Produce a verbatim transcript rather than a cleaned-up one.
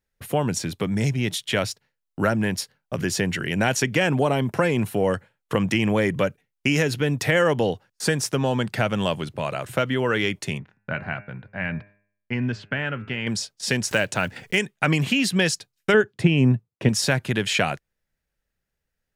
performances, but maybe it's just remnants of this injury. And that's, again, what I'm praying for from Dean Wade. But he has been terrible since the moment Kevin Love was bought out. February eighteenth, that happened. And in the span of games since that time, in I mean, he's missed thirteen consecutive shots.